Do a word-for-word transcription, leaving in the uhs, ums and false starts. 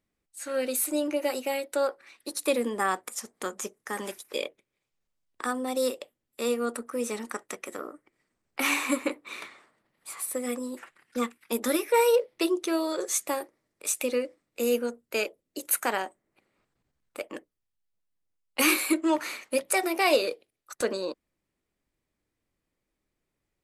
そう、リスニングが意外と生きてるんだってちょっと実感できて、あんまり英語得意じゃなかったけど、さすがに。いや、え、どれぐらい勉強した、してる英語って、いつからって、もうめっちゃ長いことに、